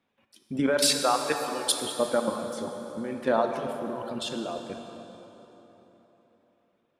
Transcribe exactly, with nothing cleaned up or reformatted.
Diverse date furono spostate a marzo, mentre altre furono cancellate.